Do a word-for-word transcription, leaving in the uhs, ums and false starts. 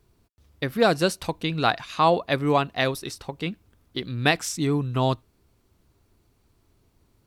If we are just talking like how everyone else is talking, it makes you not